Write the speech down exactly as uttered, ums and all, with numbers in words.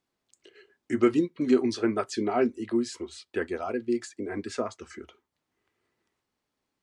Überwinden wir unseren nationalen Egoismus, der geradewegs in ein Desaster führt.